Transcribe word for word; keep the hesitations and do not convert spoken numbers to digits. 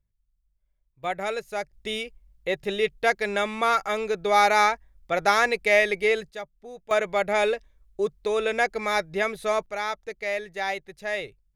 बढ़ल शक्ति एथलीटक नम्मा अङ्ग द्वारा प्रदान कयल गेल चप्पूपर बढ़ल उत्तोलनक माध्यमसँ प्राप्त कयल जाइत छै।